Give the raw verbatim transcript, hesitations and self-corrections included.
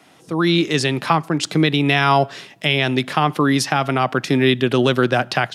three is in conference committee now, and the conferees have an opportunity to deliver that tax